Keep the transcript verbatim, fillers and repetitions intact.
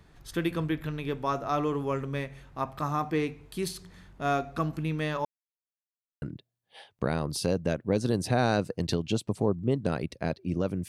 Study complete करने के बाद ऑल ओवर वर्ल्ड में आप कहाँ पे किस कंपनी में। Brown said that residents have until just before midnight at eleven